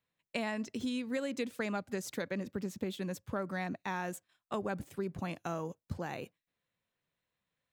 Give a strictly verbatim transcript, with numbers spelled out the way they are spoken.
And he really did frame up this trip and his participation in this program as a Web three point oh play.